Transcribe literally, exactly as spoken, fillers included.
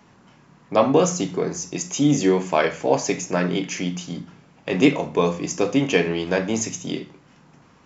Number Sequence is T zero five four six nine eight three T and date of birth is thirteen January nineteen sixty eight